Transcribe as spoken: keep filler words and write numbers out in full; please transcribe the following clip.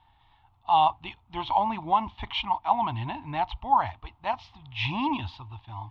Uh, the, there's only one fictional element in it, and that's Borat. But that's the genius of the film.